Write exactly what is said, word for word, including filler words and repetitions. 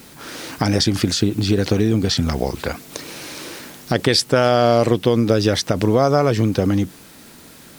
anéssim fins al giratori i donessin la volta. Aquesta rotonda ja està aprovada, l'Ajuntament hi